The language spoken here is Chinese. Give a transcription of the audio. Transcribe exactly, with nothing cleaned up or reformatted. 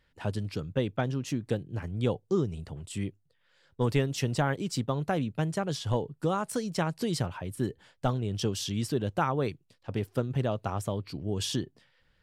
她正准备搬出去跟男友二年同居。某天全家人一起帮黛比搬家的时候，格阿策一家最小的孩子当年只有十一岁的大卫，他被分配到打扫主卧室。